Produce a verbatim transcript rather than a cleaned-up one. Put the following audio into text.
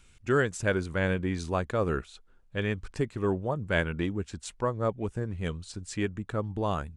Durrance had his vanities like others, and in particular one vanity which had sprung up within him since he had become blind.